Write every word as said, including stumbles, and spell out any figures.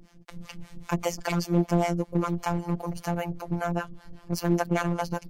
Atès que l'esmentada documental no constava impugnada, es van declarar les